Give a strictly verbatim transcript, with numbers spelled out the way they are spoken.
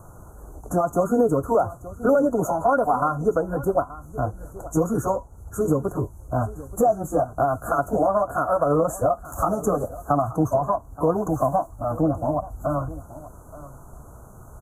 这浇水能浇透啊。如果你种双行的话哈，一边就是几罐啊，浇水少，水浇不透啊。这就是啊，看从网上看二班的老师他们教的，看吧，种双行，各种种双行啊，种的方法啊。